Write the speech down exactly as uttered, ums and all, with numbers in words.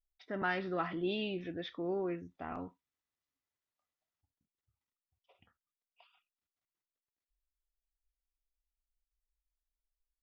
Gosta mais do ar livre, das coisas e tal.